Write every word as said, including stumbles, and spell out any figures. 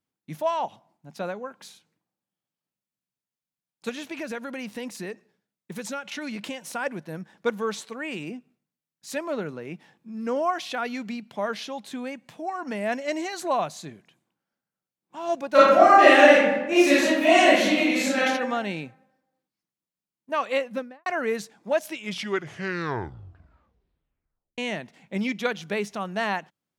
you fall. That's how that works. So just because everybody thinks it, if it's not true, you can't side with them. But verse three, similarly, nor shall you be partial to a poor man in his lawsuit. Oh, but the, the poor man, he's disadvantaged. He can use some extra money. No, it, the matter is, what's the issue at hand? And, and you judge based on that.